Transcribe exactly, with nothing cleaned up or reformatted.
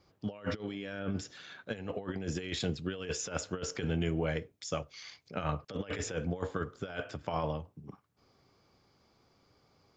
large O E Ms and organizations really assess risk in a new way. So, uh, but like I said, more for that to follow.